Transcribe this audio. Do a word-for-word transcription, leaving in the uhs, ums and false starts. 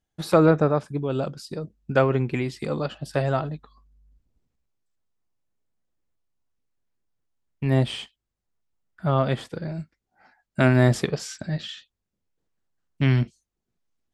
السؤال ده انت هتعرف تجيبه ولا لا؟ بس يلا، دوري انجليزي يلا عشان اسهل عليك. ماشي. اه قشطة يعني. انا ناسي بس ماشي. امم